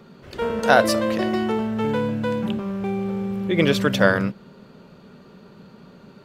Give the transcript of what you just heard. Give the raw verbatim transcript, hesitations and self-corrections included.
That's okay. We can just return.